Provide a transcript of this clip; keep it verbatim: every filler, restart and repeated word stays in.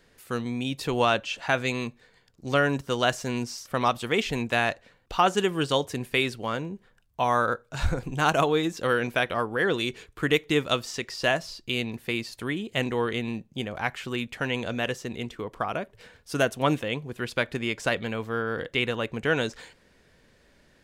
for me to watch, having learned the lessons from observation that positive results in phase one are not always, or in fact are rarely, predictive of success in phase three and or in, you know, actually turning a medicine into a product. So that's one thing with respect to the excitement over data like Moderna's.